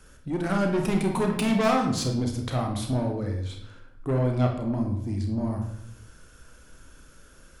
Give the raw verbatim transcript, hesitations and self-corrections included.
You'd hardly think you could keep on, said Mister Tom Smallways, growing up among these more